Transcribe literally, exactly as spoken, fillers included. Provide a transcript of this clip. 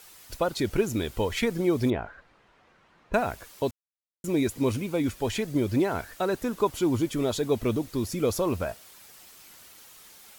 Otwarcie pryzmy po siedmiu dniach. Tak, otwarcie pryzmy jest możliwe już po siedmiu dniach, ale tylko przy użyciu naszego produktu Silosolve.